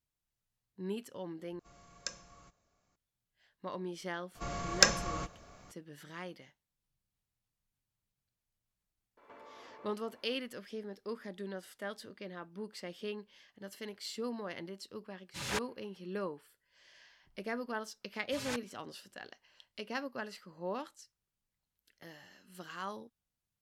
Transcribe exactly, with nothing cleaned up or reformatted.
Niet om dingen, maar om jezelf letterlijk te bevrijden. Want wat Edith op een gegeven moment ook gaat doen, dat vertelt ze ook in haar boek. Zij ging, en dat vind ik zo mooi, en dit is ook waar ik zo in geloof. Ik heb ook wel eens, ik ga eerst nog iets anders vertellen. Ik heb ook wel eens gehoord, uh, verhaal,